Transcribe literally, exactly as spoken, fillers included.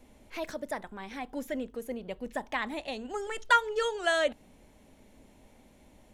ให้เขาไปจัดดอกไม้ให้กูสนิทกูสนิทเดี๋ยวกูจัดการให้เองมึงไม่ต้องยุ่งเลย